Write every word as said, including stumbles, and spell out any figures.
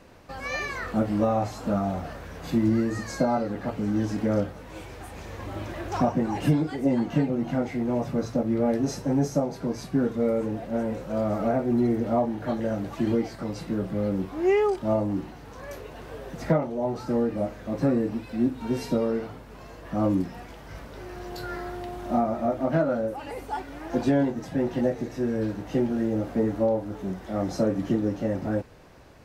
over the last uh, few years. It started a couple of years ago up in, King, in Kimberley Country, northwest W A. This, and this song's called Spirit Bird, and, and uh, I have a new album coming out in a few weeks called Spirit Bird. And, um, it's kind of a long story, but I'll tell you this story. Um, uh, I've had a, a journey that's been connected to the Kimberley, and I've been involved with the um, Save the Kimberley campaign.